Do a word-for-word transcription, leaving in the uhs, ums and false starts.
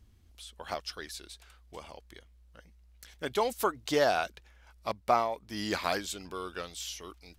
or how traces will help you. Right? Now don't forget about the Heisenberg uncertainty